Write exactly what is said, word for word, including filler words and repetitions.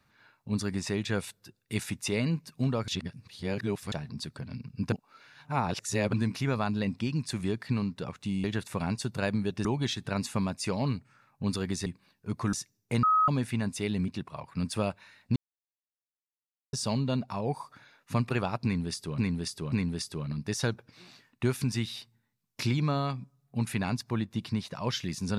unsere Gesellschaft effizient und auch gestalten zu können. Und ah, um dem Klimawandel entgegenzuwirken und auch die Gesellschaft voranzutreiben, wird die logische Transformation unserer Gesellschaft ökologisch enorme finanzielle Mittel brauchen. Und zwar nicht, sondern auch von privaten Investoren, Investoren, Investoren. Und deshalb dürfen sich Klima- und Finanzpolitik nicht ausschließen, sondern